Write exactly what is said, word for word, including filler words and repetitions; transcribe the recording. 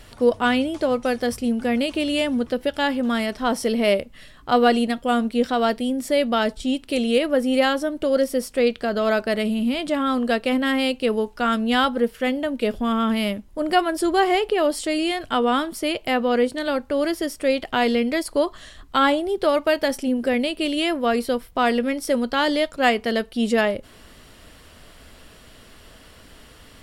को आईनी तौर पर तस्लीम करने के लिए मुत्तफ़िक़ा हिमायत हासिल है। अवालीन अक़वाम की ख़वातीन से बातचीत के लिए वज़ीर आज़म टोरस स्ट्रेट का दौरा कर रहे हैं, जहां उनका कहना है कि वो कामयाब रेफरेंडम के ख्वाह हैं। उनका मंसूबा है कि ऑस्ट्रेलियन अवाम से एबोरिजिनल और टोरस स्ट्रेट आइलैंडर्स को आईनी तौर पर तस्लीम करने के लिए वॉइस ऑफ पार्लियामेंट से मुताल्लिक़ राय तलब की जाए।